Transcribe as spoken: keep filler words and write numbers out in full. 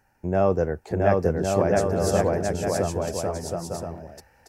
know that are connected, know that are